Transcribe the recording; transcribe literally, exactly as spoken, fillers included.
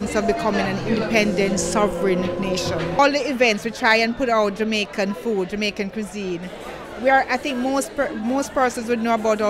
of becoming an independent, sovereign nation. All the events, we try and put out Jamaican food, Jamaican cuisine. We are, I think most, per, most persons would know about our